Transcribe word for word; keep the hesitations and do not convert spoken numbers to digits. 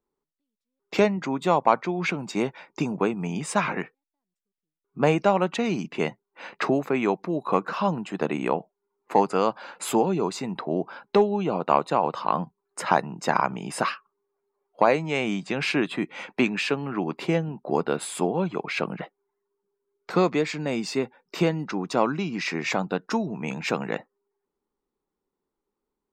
天主教把诸圣节定为弥撒日，每到了这一天，除非有不可抗拒的理由，否则所有信徒都要到教堂参加弥撒，怀念已经逝去并升入天国的所有圣人，特别是那些天主教历史上的著名圣人。